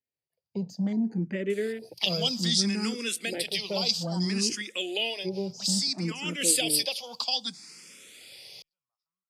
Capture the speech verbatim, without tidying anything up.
Its main competitors are one vision, and no one is meant to do life or ministry alone. And we see beyond ourselves. See, that's what we're called to